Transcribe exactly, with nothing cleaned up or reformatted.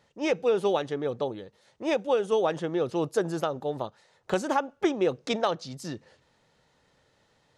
你也不能说完全没有动员，你也不能说完全没有做政治上的攻防，可是他并没有跟到极致。